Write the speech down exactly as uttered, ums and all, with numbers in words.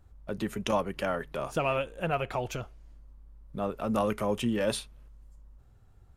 a different type of character. Some other, another culture. Another, another culture, yes.